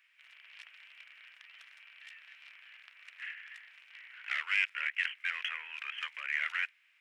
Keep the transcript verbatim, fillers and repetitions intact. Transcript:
I read, I guess Bill told somebody, I read